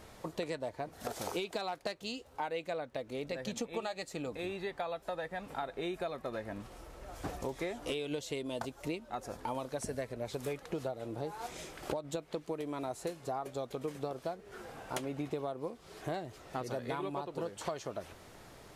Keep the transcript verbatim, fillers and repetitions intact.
থেকে দেখান এই কালারটা কি আর এই কালারটা কি, এটা কিছুক্ষণ আগে ছিল। এই যে কালারটা দেখেন আর এই কালারটা দেখেন। ওকে, এই হলো সেই ম্যাজিক ক্রিম। আচ্ছা, আমার কাছে দেখেন রাশেদ ভাই, একটু দাঁড়ান ভাই, পর্যাপ্ত পরিমাণ আছে, যার যতটুকু দরকার আমি দিতে পারবো। হ্যাঁ, এটার দাম মাত্র ছয়শো টাকা।